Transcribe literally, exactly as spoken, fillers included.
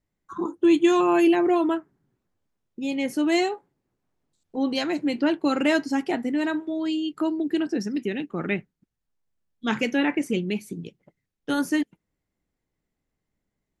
Como tú y yo y la broma, y en eso veo, un día me meto al correo, tú sabes que antes no era muy común que uno estuviese metido en el correo, más que todo era que si el Messenger. Entonces,